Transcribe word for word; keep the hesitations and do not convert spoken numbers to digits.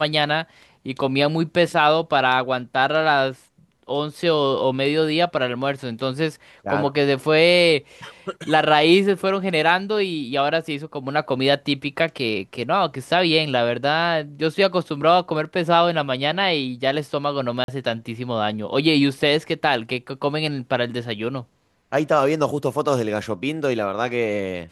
mañana y comían muy pesado para aguantar a las once o, o mediodía para el almuerzo. Entonces, como Claro. que se fue, las raíces fueron generando y, y ahora se hizo como una comida típica que, que no, que está bien, la verdad. Yo estoy acostumbrado a comer pesado en la mañana y ya el estómago no me hace tantísimo daño. Oye, ¿y ustedes qué tal? ¿Qué, qué comen en- para el desayuno? Ahí estaba viendo justo fotos del gallo pinto y la verdad que